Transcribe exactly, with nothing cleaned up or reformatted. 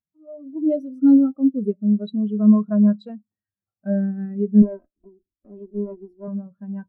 Głównie ze względu na kontuzję, ponieważ nie używamy ochraniaczy. Jedyne, jedyne dozwolone ochraniacze